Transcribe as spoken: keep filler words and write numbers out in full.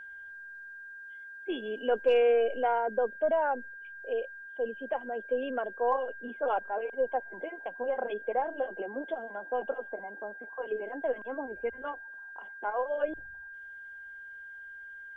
Sí, lo que la doctora eh, Felicitas Maistegui marcó, hizo a través de esta sentencia, fue reiterar lo que muchos de nosotros en el Consejo Deliberante veníamos diciendo hasta hoy,